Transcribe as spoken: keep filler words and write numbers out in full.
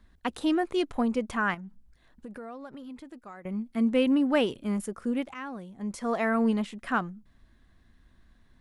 I came at the appointed time. The girl let me into the garden and bade me wait in a secluded alley until Arowhena should come.